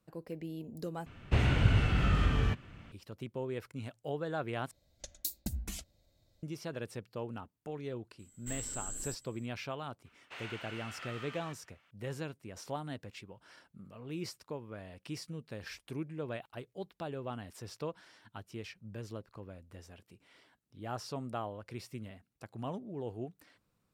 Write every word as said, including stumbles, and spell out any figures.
ako keby doma. Týchto typov je v knihe oveľa viac. desať receptov na polievky, mäsa, cestoviny a šaláty, vegetariánske aj vegánske, dezerty a slané pečivo, lístkové, kysnuté, štrudľové aj odpaľované cesto a tiež bezlepkové dezerty. Ja som dal Kristine takú malú úlohu.